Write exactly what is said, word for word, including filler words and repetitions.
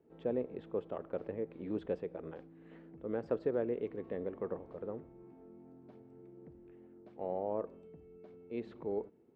चलें इसको स्टार्ट करते हैं कि यूज़ कैसे करना है। तो मैं सबसे पहले एक रेक्टेंगल को ड्रॉ करता हूँ और इसको